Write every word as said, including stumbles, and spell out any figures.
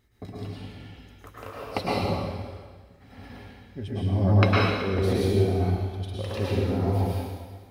So here's my mark. Just about taking it off.